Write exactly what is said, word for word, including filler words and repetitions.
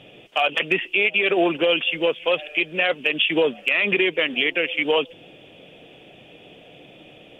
uh, that this eight-year-old girl, she was first kidnapped, then she was gang raped, and later she was